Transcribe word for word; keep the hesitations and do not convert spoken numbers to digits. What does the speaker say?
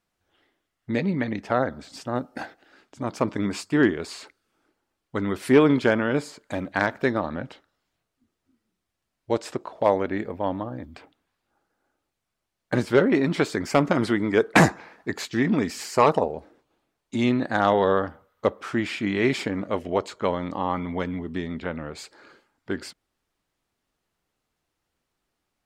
Many, many times. It's not, it's not something mysterious. When we're feeling generous and acting on it, what's the quality of our mind? And it's very interesting. Sometimes we can get extremely subtle in our appreciation of what's going on when we're being generous. Because